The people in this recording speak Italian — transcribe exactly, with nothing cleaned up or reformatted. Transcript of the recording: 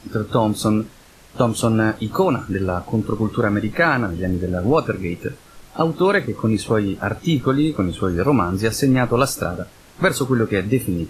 Hunter Thompson, Thompson icona della controcultura americana negli anni della Watergate, autore che con i suoi articoli, con i suoi romanzi ha segnato la strada verso quello che è definito